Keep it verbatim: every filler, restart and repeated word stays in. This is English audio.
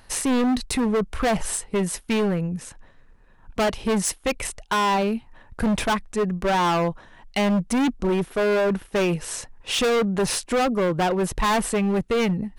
seemed to repress his feelings, but his fixed eye, contracted brow, and deeply furrowed face showed the struggle that was passing within.